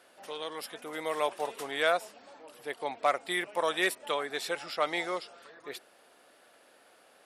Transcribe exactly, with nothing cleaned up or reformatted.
Todos los que tuvimos la oportunidad de compartir proyecto y de ser sus amigos,